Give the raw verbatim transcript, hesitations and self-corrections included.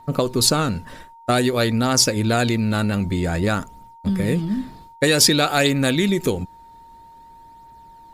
ang kautusan. Tayo ay nasa ilalim na ng biyaya. Okay? Mm-hmm. Kaya sila ay nalilito.